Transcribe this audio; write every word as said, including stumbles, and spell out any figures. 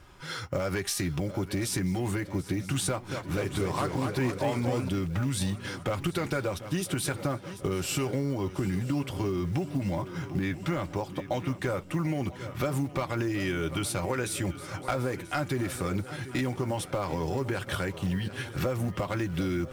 avec ses bons côtés, ses mauvais côtés. Tout ça va être raconté en mode bluesy par tout un tas d'artistes. Certains euh, seront euh, connus, d'autres euh, beaucoup moins, mais peu importe. En tout cas, tout le monde va vous parler euh, de sa relation avec un téléphone. Et on commence par euh, Robert Cray qui, lui, va vous parler de